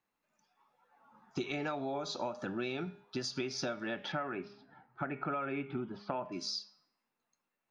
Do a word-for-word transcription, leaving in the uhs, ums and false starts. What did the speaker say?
The inner walls of the rim display several terraces, particularly to the southeast.